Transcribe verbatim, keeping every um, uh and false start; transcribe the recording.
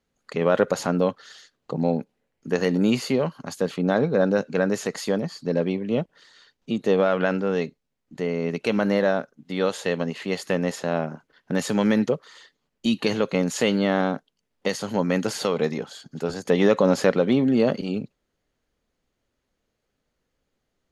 que va repasando como desde el inicio hasta el final, grandes, grandes secciones de la Biblia, y te va hablando de, de, de qué manera Dios se manifiesta en esa, en ese momento y qué es lo que enseña esos momentos sobre Dios. Entonces te ayuda a conocer la Biblia y